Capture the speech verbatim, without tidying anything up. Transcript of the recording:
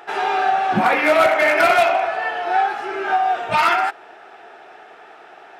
भाइयों और बहनों,